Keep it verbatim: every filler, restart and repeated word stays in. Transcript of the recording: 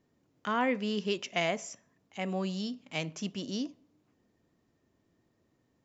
R V H S M O E and T P E